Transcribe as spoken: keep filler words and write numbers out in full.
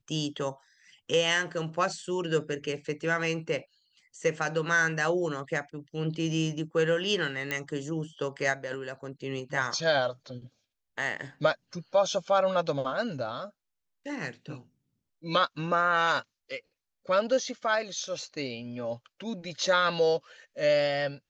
sentito. E è anche un po' assurdo perché effettivamente se fa domanda a uno che ha più punti di, di quello lì, non è neanche giusto che abbia lui la Ma continuità. certo. Eh, Ma ti posso fare una domanda? M- certo. Ma, ma eh, quando si fa il sostegno, tu diciamo, ehm,